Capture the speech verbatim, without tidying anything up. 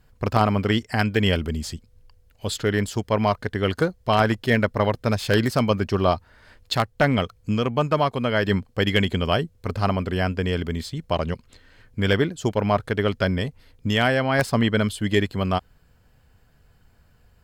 പ്രധാനമന്ത്രി Anthony Albanese. Australian super മാർക്കറ്റുകൾക്ക് പാലിക്കേണ്ട പ്രവർത്തന ശൈലി സംബന്ധിച്ചുള്ള ചട്ടങ്ങൾ നിർബന്ധമാക്കുന്ന കാര്യം പരിഗണിക്കുന്നതായി പ്രധാനമന്ത്രി ആന്റണി അൽബനീസി പറഞ്ഞു. നിലവിൽ സൂപ്പർ മാർക്കറ്റുകൾ തന്നെ ന്യായമായ സമീപനം സ്വീകരിക്കുമെന്ന